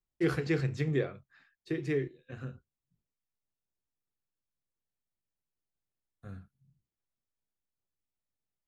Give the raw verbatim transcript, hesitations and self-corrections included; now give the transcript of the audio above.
这个很这个很经典，这这嗯